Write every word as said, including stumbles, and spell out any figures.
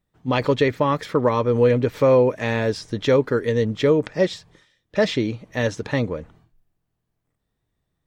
Michael J. Fox for Robin, William Dafoe as the Joker, and then Joe Pesci as the Penguin.